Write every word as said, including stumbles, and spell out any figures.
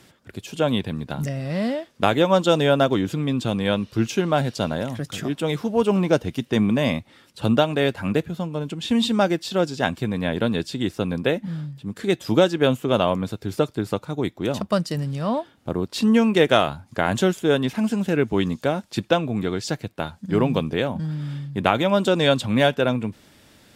그렇게 추정이 됩니다. 네. 나경원 전 의원하고 유승민 전 의원 불출마했잖아요. 그렇죠. 그러니까 일종의 후보 정리가 됐기 때문에 전당대회 당대표 선거는 좀 심심하게 치러지지 않겠느냐 이런 예측이 있었는데 음. 지금 크게 두 가지 변수가 나오면서 들썩들썩하고 있고요. 첫 번째는요. 바로 친윤계가 그러니까 안철수 의원이 상승세를 보이니까 집단 공격을 시작했다. 이런 음. 건데요. 음. 나경원 전 의원 정리할 때랑 좀